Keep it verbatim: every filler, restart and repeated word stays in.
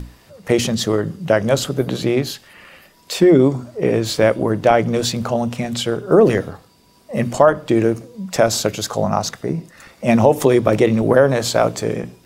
patients who are diagnosed with the disease. Two is that we're diagnosing colon cancer earlier, in part due to tests such as colonoscopy, and hopefully by getting awareness out to